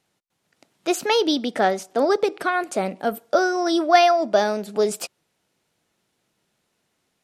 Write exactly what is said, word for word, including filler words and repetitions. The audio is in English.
This may be because the lipid content of early whale bones was